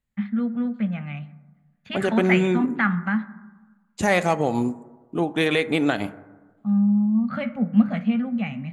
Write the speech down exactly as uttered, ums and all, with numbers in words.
อะลูกๆเป็นยังไงที่มันจะเป็นเขาใส่ส้มตำปะใช่ครับผมลูกเล็กๆนิดหน่อยอ๋อเคยปลูกมะเขือเทศลูกใหญ่ไหม